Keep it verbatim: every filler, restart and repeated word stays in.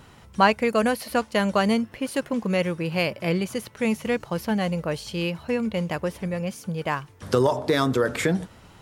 마이클 거너 수석 장관은 필수품 구매를 위해 앨리스 스프링스를 벗어나는 것이 허용된다고 설명했습니다. The lockdown direction